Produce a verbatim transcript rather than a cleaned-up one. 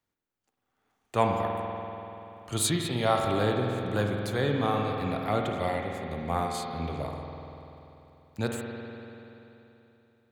Damrak. Precies een jaar geleden verbleef ik twee maanden in de uiterwaarden van de Maas en de Waal. Net